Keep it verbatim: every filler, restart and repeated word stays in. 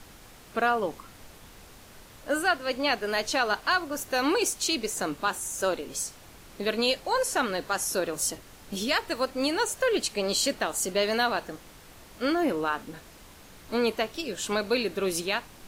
Пролог. За два дня до начала августа мы с Чибисом поссорились. Вернее, он со мной поссорился. Я-то вот ни на столечко не считал себя виноватым. Ну и ладно. Не такие уж мы были друзья.